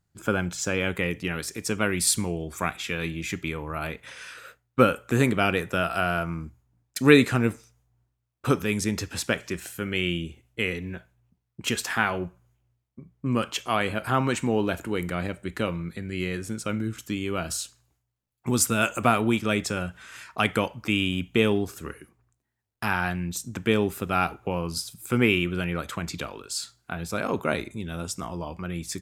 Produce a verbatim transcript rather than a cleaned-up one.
for them to say, okay, you know, it's it's a very small fracture, you should be all right. But the thing about it that um, really kind of put things into perspective for me in just how much I ha- how much more left wing I have become in the years since I moved to the U S was that about a week later I got the bill through, and the bill for that was, for me, it was only like twenty dollars. And it's like, oh great, you know, that's not a lot of money to